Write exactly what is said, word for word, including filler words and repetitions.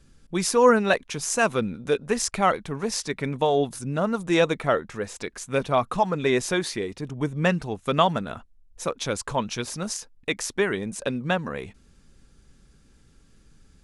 We saw in Lecture seven that this characteristic involves none of the other characteristics that are commonly associated with mental phenomena, such as consciousness, experience, and memory.